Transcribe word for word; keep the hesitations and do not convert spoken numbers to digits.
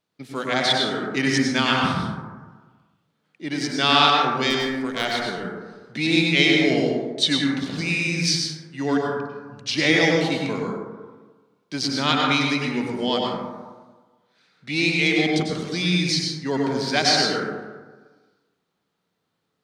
for Esther. It is not. It is not a win for Esther. Being able to please your jailkeeper does not mean that you have won. Being able to please your possessor